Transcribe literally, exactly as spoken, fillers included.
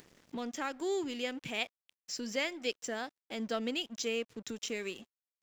Montague William Pett, Suzann Victor and Dominic J Puthucheary